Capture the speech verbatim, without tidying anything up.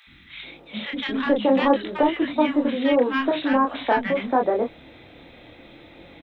lycée central du vingt-cinq février au cinq mars à Posadas.